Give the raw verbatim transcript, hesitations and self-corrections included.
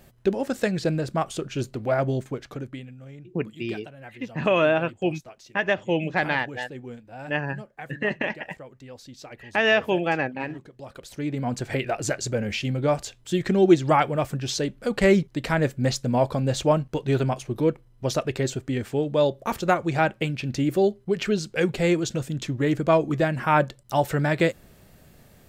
There were other things in this map, such as the werewolf, which could have been annoying. But you get that in every zombie. ถ้าจะคุมขนาดนั้น Not every map you get throughout D L C cycles. ถ้าจะคุมขนาดนั้น Look at Black Ops three, the amount of hate that Zetsubo and Oshima got. So you can always write one off and just say, okay, they kind of missed the mark on this one, but the other maps were good. Was that the case with B O four? Well, after that we had Ancient Evil, which was okay, it was nothing to rave about. We then had Alpha Omega.